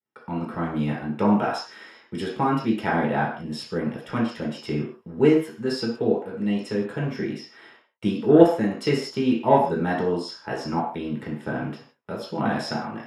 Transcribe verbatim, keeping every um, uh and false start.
on the Crimea and Donbass, which was planned to be carried out in the spring of twenty twenty-two with the support of NATO countries. The authenticity of the medals has not been confirmed. That's why I sat on it.